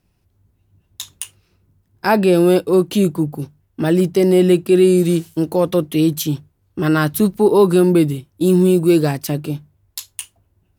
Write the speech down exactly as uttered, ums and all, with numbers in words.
A ga-enwe oke ikuku malite n'elekere iri nke ụtụtụ echi mana tupu oge mgbede ihu igwe ga-achake.